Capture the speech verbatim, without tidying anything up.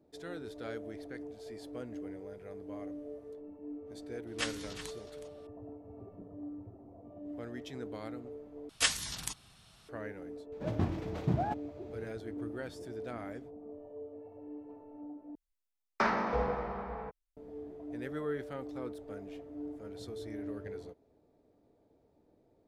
At the start of this dive, we expected to see sponge when it landed on the bottom. Instead, we landed on silt. Upon reaching the bottom, crinoids. But as we progressed through the dive, and everywhere we found cloud sponge, we found associated organisms.